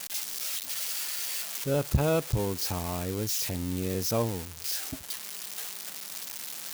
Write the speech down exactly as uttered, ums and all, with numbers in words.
The purple tie was ten years old.